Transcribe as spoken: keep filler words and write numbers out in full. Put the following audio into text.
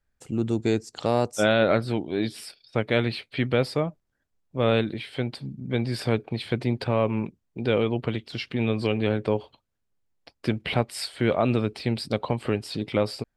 Ludo Gates Äh, Graz. also ich sag ehrlich, viel besser, weil ich finde, wenn die es halt nicht verdient haben, in der Europa League zu spielen, dann sollen die halt auch den Platz für andere Teams in der Conference League lassen.